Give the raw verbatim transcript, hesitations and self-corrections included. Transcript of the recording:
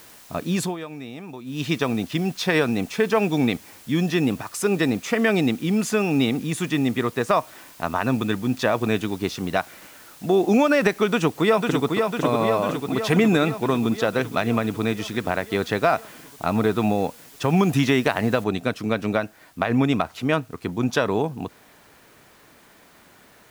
어, 이소영님, 뭐 이희정님, 김채연님, 최정국님, 윤진님, 박승재님, 최명희님, 임승님, 이수진님 비롯해서 아, 많은 분들 문자 보내주고 계십니다. 뭐 응원의 댓글도 좋고요. 그리고 또, 어, 뭐 재밌는 그런 문자들 많이 많이 보내주시길 바랄게요. 제가 아무래도 뭐 전문 디제이가 아니다 보니까 중간중간 말문이 막히면 이렇게 문자로 뭐